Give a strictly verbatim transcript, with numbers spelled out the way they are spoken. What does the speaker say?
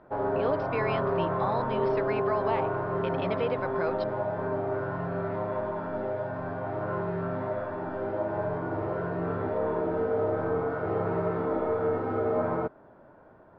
You'll experience the all-new Cerebral Way, an innovative approach